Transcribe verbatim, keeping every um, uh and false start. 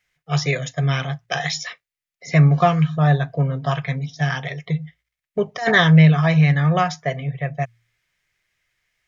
asioista määrättäessä, sen mukaan lailla kun on tarkemmin säädelty. Mutta tänään meillä aiheena on lasten yhdenvertaisuus.